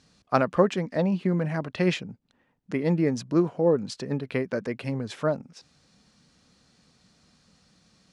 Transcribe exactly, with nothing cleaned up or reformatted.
On approaching any human habitation, the Indians blew horns to indicate that they came as friends.